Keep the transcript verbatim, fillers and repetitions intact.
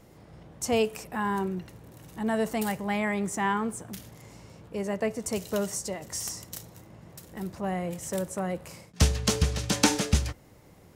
take um, another thing like layering sounds is I'd like to take both sticks and play. So it's like